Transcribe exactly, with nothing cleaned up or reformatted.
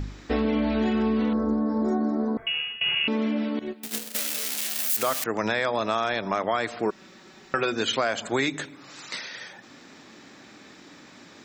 Doctor Winnail and I and my wife were this last week.